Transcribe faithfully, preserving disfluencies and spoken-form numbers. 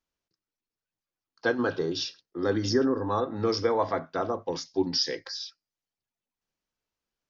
Tanmateix, la visió normal no es veu afectada pels punts cecs.